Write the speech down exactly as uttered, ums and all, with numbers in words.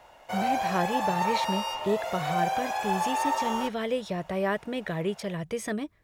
मैं भारी बारिश में एक पहाड़ पर तेजी से चलने वाले यातायात में गाड़ी चलाते समय